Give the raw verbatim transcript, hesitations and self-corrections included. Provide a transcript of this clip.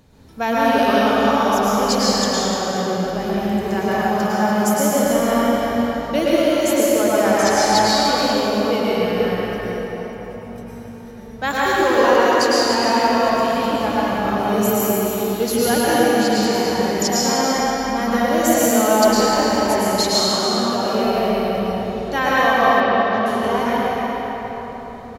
برای آنها آزمایش انجام داده و این کودکان توانسته بودند بدون استفاده از چشم‌های عمومی ببینند. وقتی دولت چشم‌های عمومی کودکان آیستی به صورت رژیم تحمیل شود، مدارس یا جهت پذیرش‌ها